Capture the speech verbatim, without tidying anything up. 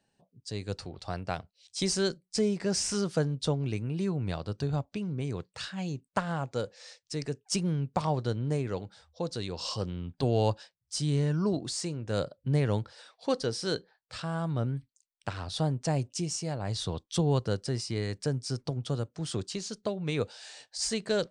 这个土团党。其实这个四分钟零六秒的对话并没有太大的这个劲爆的内容，或者有很多揭露性的内容，或者是他们打算在接下来所做的这些政治动作的部署，其实都没有，是一个